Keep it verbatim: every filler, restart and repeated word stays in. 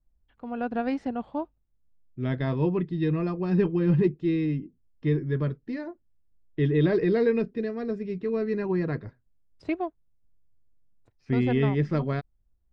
Como la otra vez se enojó. La cagó porque llenó la weá de hueones que, que de partida. El, el, Ale el Ale nos tiene mal, así que qué weá viene a huear acá. Sí, pues. Sí, Entonces no. y esa weá.